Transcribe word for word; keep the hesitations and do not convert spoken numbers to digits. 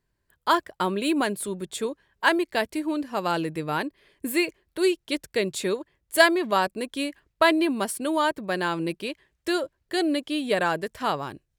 اکھ عملی منصوٗبہٕ چھُ امہِ کتھِ ہُنٛد حوالہٕ دِوان زِ تُہۍ کِتھ کٔنۍ چھِو ژمہِ واتنٕکہِ، پنٕنہِ مصنوعات بناونٕکہِ تہٕ کٕننٕکہِ یَرادٕ تھاوان۔